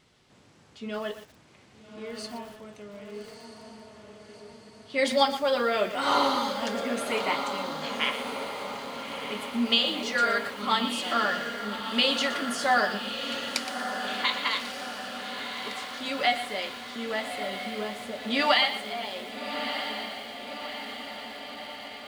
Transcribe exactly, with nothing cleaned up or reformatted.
Do you know what? Here's one for the road. Here's one for the road. Oh, I was going to say that too. It's major concern. Major concern. It's U S A. U S A. U S A. U S A.